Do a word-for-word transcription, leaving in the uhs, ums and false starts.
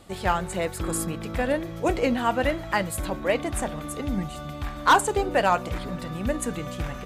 Ich bin selbst Kosmetikerin und Inhaberin eines Top-Rated-Salons in München. Außerdem berate ich Unternehmen zu den Themen